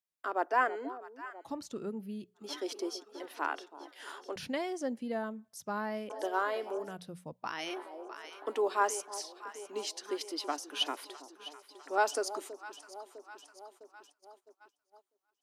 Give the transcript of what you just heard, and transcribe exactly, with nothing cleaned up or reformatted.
Aber dann kommst du irgendwie nicht richtig in Fahrt. Und schnell sind wieder zwei, drei Monate vorbei und du hast nicht richtig was geschafft. Du hast das Gefühl...